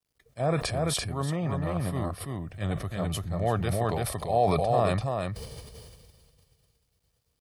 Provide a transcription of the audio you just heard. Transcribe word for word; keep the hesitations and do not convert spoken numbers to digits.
additives, additives remain, remain in, our, in food, our food, and it becomes, and it becomes more, difficult more difficult all the time, all the time